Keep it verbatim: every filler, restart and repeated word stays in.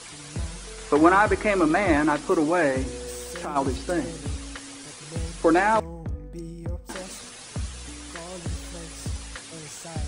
But when I became a man, I put away childish things. For now,